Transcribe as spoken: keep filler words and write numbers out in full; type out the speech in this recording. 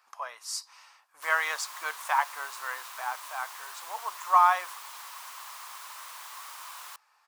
place. Various good factors, various bad factors. And what will drive